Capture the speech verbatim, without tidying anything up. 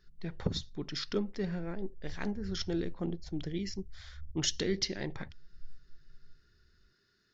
Der Postbote stürmte herein, rannte so schnell er konnte zum Tresen und stellte ein Paket.